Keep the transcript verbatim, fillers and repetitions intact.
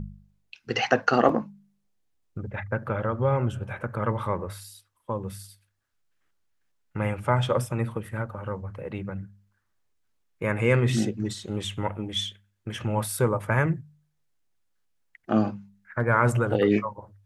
بتحتاج كهرباء؟ بتحتاج كهرباء؟ مش بتحتاج كهرباء خالص خالص. ما ينفعش اصلا يدخل فيها كهرباء تقريبا. يعني هي مش مم. مش مش م- مش مش موصلة، فاهم؟ اه. حاجة عازلة طيب. للكهرباء.